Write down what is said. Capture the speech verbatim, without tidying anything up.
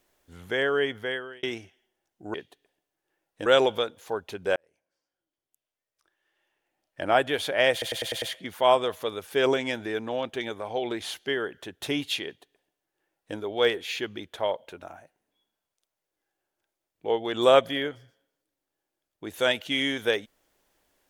very, very relevant for today. And I just ask you, Father, for the filling and the anointing of the Holy Spirit to teach it in the way it should be taught tonight. Lord, we love you. We thank you that